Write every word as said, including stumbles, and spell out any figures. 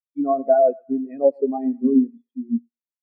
you know, on a guy like him and also Mayan Williams to